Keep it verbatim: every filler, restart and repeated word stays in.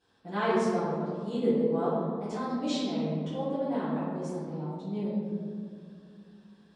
When I discovered what a heathen they were, I turned missionary and taught them an hour every Sunday afternoon.